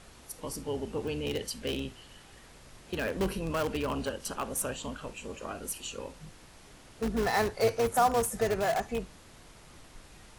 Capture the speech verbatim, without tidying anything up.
it's possible, but we need it to be, you know, looking well beyond it to other social and cultural drivers for sure. Mm-hmm. And it, it's almost a bit of a, if you